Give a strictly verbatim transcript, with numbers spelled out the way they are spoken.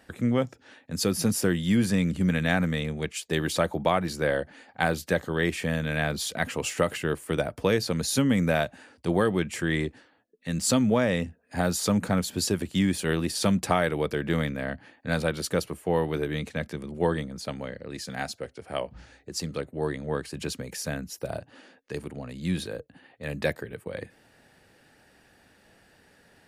working with. And so since they're using human anatomy, which they recycle bodies there as decoration and as actual structure for that place, I'm assuming that the weirwood tree in some way has some kind of specific use or at least some tie to what they're doing there. And as I discussed before, with it being connected with warging in some way, or at least an aspect of how it seems like warging works, it just makes sense that they would want to use it in a decorative way.